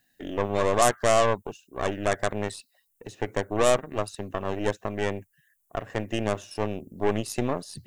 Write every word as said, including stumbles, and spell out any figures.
el lomo de vaca, pues ahí la carne es espectacular, las empanadillas también argentinas son buenísimas